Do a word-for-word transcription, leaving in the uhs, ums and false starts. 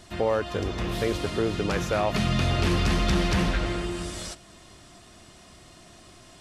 sport and things to prove to myself.